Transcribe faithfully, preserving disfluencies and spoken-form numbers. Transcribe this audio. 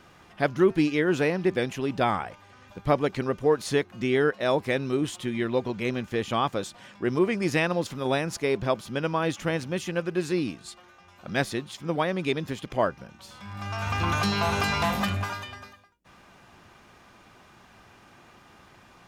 have droopy ears, and eventually die. The public can report sick deer, elk, and moose to your local Game and Fish office. Removing these animals from the landscape helps minimize transmission of the disease. A message from the Wyoming Game and Fish Department.